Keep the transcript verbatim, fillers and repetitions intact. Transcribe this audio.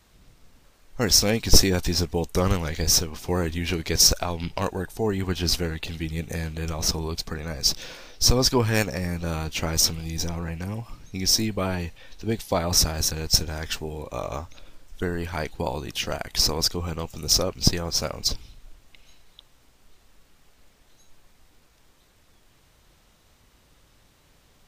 Alright, so now you can see that these are both done, and like I said before, it usually gets the album artwork for you, which is very convenient, and it also looks pretty nice. So let's go ahead and uh, try some of these out right now. You can see by the big file size that it's an actual uh, very high quality track. So let's go ahead and open this up and see how it sounds.